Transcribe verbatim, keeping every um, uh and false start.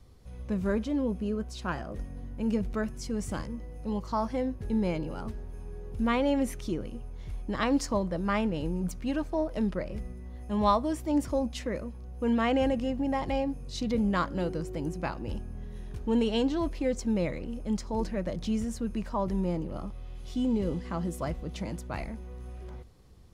The virgin will be with child and give birth to a son, and will call him Emmanuel. My name is Keely, and I'm told that my name means beautiful and brave. And while those things hold true, when my Nana gave me that name, she did not know those things about me. When the angel appeared to Mary and told her that Jesus would be called Emmanuel, he knew how his life would transpire.